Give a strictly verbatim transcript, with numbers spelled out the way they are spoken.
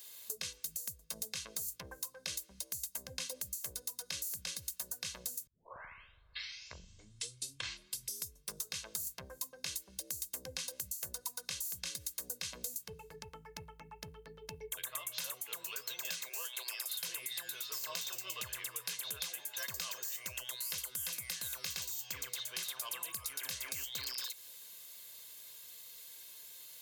Colony,